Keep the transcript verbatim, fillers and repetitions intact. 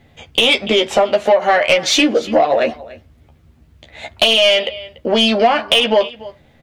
It did something for her, and she was bawling. And we weren't able